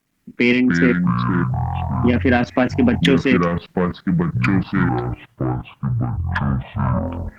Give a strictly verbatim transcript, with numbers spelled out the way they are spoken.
parents से या फिर आसपास के बच्चों से आसपास के बच्चों से